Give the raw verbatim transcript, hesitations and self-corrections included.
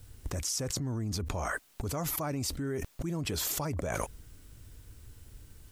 that sets Marines apart. With our fighting spirit, we don't just fight battle.